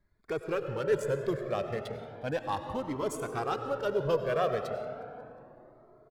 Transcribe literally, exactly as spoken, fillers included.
કસરત મને સંતુષ્ટ રાખે છે અને આખો દિવસ સકારાત્મક અનુભવ કરાવે છે.